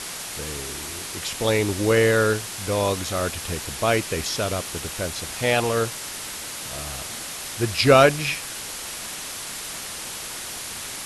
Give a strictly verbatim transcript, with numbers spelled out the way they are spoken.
They explain where dogs are to take a bite. They set up the defensive handler. Uh, the judge